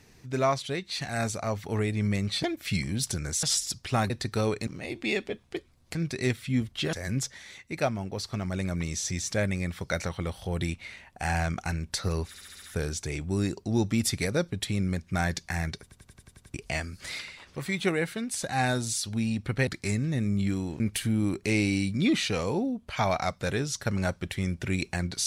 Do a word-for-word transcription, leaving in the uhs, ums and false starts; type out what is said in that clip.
The last stretch, as I've already mentioned, fused and it's just plugged to go in maybe a bit bit. And if you've just sense, standing in for Katlego Legodi um until Thursday. We'll we'll be together between midnight and three p.m. For future reference, as we prepared in and you into a new show, Power Up, that is, coming up between three and